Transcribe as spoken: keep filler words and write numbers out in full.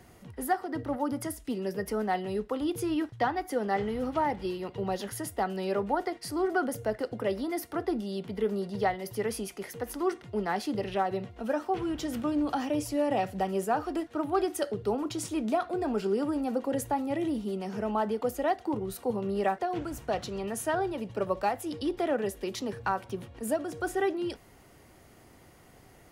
Заходи проводяться спільно з Національною поліцією та Національною гвардією у межах системної роботи Служби безпеки України з протидії підривній діяльності російських спецслужб у нашій державі. Враховуючи збройну агресію РФ, дані заходи проводяться у тому числі для унеможливлення використання релігійних громад як осередку руського міра та убезпечення населення від провокацій і терористичних актів. За безпосередньої